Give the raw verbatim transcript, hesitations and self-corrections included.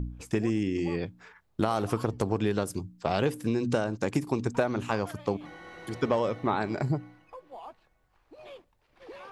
قلت لي لا على فكرة الطابور ليه لازمة، فعرفت ان انت انت اكيد كنت بتعمل حاجة في الطابور، مش بتبقى واقف معانا.